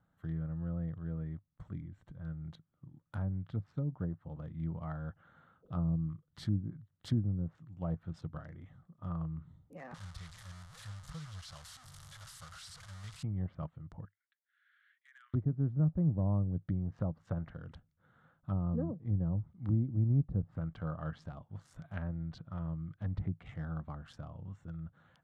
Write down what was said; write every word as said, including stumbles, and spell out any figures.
for you, and I'm really, really pleased, and I'm just so grateful that you are um, choo- choosing this life of sobriety. Um, yeah. And, take, and, and putting yourself in a first and making yourself important. You know, because there's nothing wrong with being self-centered. Um, no. You know, we, we need to center ourselves and um, and take care of ourselves and